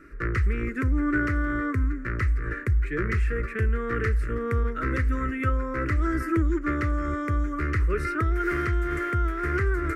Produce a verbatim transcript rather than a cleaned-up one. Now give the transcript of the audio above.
میدونم که میشه کنار تو همه دنیا رو از رو با خوشحالم